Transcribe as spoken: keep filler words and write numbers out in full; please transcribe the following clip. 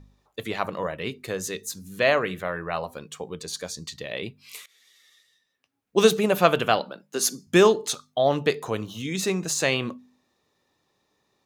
if you haven't already, because it's very, very relevant to what we're discussing today. Well, there's been a further development that's built on Bitcoin using the same